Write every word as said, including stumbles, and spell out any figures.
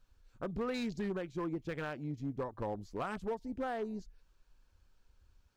And please do make sure you're checking out youtube dot com slash What's He Plays